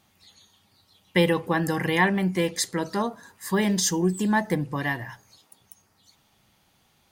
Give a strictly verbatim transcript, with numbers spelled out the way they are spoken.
Pero cuando realmente explotó fue en su última temporada.